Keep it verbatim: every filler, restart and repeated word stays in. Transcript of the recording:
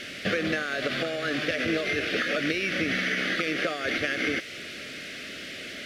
in uh, the fall and checking out this amazing chainsaw championship.